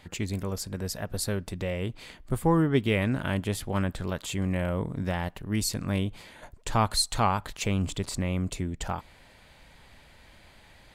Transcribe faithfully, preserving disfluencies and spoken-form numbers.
choosing to listen to this episode today. Before we begin, I just wanted to let you know that recently Talks Talk changed its name to Talk.